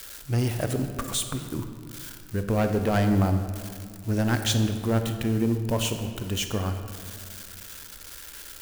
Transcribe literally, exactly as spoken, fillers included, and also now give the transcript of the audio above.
"May heaven prosper you," replied the dying man, with an accent of gratitude impossible to describe.